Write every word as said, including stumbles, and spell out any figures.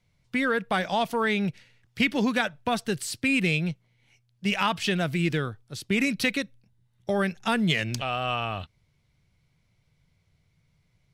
spirit by offering people who got busted speeding the option of either a speeding ticket or an onion. Ah. Uh.